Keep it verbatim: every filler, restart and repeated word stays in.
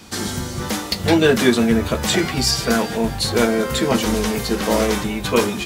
What I'm going to do is I'm going to cut two pieces out of uh, two hundred millimeter by the twelve inch.